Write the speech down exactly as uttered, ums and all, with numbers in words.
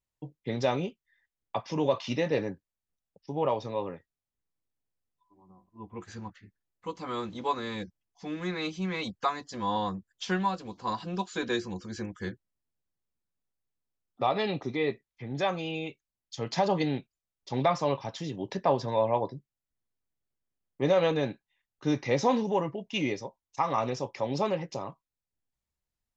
굉장히 앞으로가 기대되는 후보라고 생각을 해. 어, 나- 나도 그렇게 생각해. 그렇다면 이번에 국민의힘에 입당했지만 출마하지 못한 한덕수에 대해서는 어떻게 생각해? 나는 그게 굉장히 절차적인 정당성을 갖추지 못했다고 생각을 하거든. 왜냐면은 그 대선 후보를 뽑기 위해서 당 안에서 경선을 했잖아.